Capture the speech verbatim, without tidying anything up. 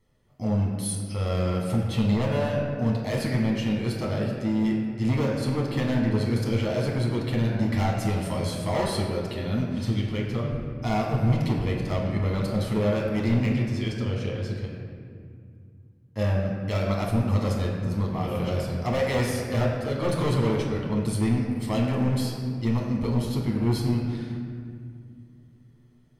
Und äh, Funktionäre und Eishockey-Menschen in Österreich, die die Liga so gut kennen, die das österreichische Eishockey so gut kennen, die K T und V S V so gut kennen, die so geprägt haben äh, und mitgeprägt haben über ganz, ganz viele Jahre, mit denen eigentlich das österreichische Eishockey. Ähm, ja, ich meine, erfunden hat das nicht, das muss man auch sagen. Aber er, ist, er hat eine ganz große Rolle gespielt und deswegen freuen wir uns, jemanden bei uns zu begrüßen,